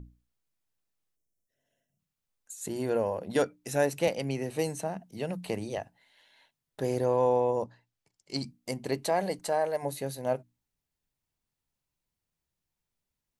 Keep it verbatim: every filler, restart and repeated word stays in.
Sí, bro. Yo, ¿sabes qué? En mi defensa, yo no quería, pero y entre echarle, echarle, emocionar.